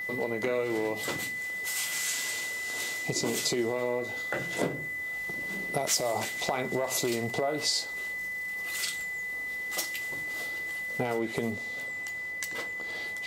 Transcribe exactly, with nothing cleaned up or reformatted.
don't want to go, or hitting it too hard. That's our plank roughly in place. Now we can